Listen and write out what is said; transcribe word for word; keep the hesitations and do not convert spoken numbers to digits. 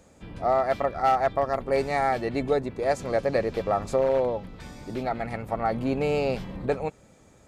uh, Apple, uh, Apple CarPlay-nya. Jadi gue G P S ngeliatnya dari tip langsung. Jadi nggak main handphone lagi nih. Dan